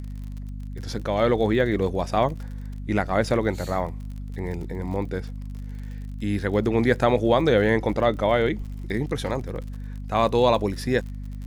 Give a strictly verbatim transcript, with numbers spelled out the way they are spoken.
Entonces el caballo lo cogía y lo desguazaban y la cabeza es lo que enterraban en el, en el monte ese. Y recuerdo que un día estábamos jugando y habían encontrado el caballo ahí. Es impresionante, bro. Estaba toda la policía